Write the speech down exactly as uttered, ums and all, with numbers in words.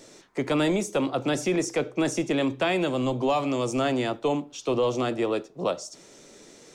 К экономистам относились как к носителям тайного, но главного знания о том, что должна делать власть.